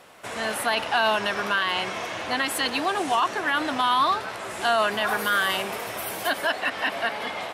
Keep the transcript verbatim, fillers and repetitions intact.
And it's like, oh, never mind. Then I said, you want to walk around the mall? Oh, never mind.